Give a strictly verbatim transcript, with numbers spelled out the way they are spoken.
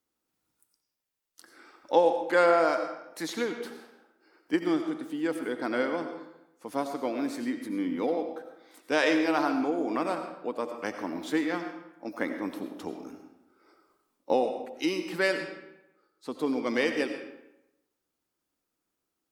Och eh, till slut, nittonhundrasjuttiofyra flög han över för första gången i sitt liv till New York. Där ägnade han månader åt att rekognosera omkring de två tornen. Och en kväll så tog några medhjälp